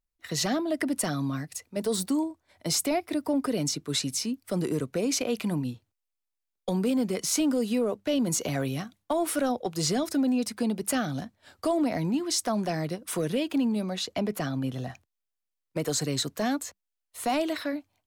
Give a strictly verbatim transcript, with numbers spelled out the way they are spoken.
Gezamenlijke betaalmarkt met als doel een sterkere concurrentiepositie van de Europese economie. Om binnen de Single Euro Payments Area overal op dezelfde manier te kunnen betalen, komen er nieuwe standaarden voor rekeningnummers en betaalmiddelen. Met als resultaat veiliger